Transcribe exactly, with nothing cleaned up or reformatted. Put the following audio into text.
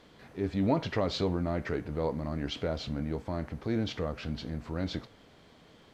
If you want to try silver nitrate development on your specimen, you'll find complete instructions in Forensics